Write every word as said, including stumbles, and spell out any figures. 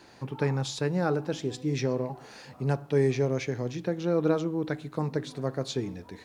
tutaj na scenie, ale też jest jezioro i nad to jezioro się chodzi, także od razu był taki kontekst wakacyjny tych